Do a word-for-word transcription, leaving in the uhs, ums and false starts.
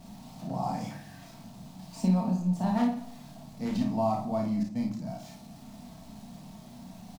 Why? See what was inside? Agent Locke, why do you think that?